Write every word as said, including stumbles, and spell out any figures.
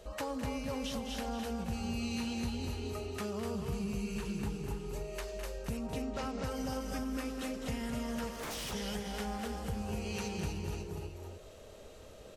On the ocean, come and heal, oh heal. Thinking about the love we make, and I can't share.